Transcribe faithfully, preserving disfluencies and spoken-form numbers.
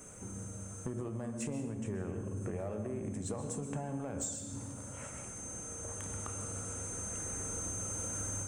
It will maintain material reality. It is also timeless.